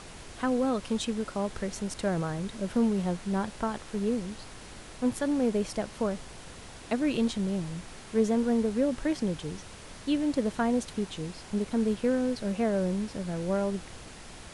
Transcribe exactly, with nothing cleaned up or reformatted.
How well can she recall persons to our mind, of whom we have not thought for years, when suddenly they step forth, every inch a man, resembling the real personages, even to the finest features, and become the heroes or heroines of our world